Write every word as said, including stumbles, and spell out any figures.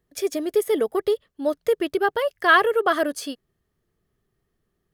ଲାଗୁଛି ଯେମିତି ସେ ଲୋକଟି ମୋତେ ପିଟିବା ପାଇଁ କାରରୁ ବାହାରୁଛି ।